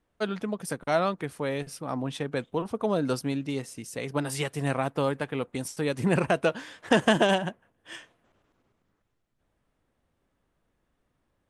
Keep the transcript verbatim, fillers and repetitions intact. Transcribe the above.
El último que sacaron, que fue su Moon Shaped Pool, fue como del dos mil dieciséis. Bueno, sí, ya tiene rato, ahorita que lo pienso, ya tiene rato.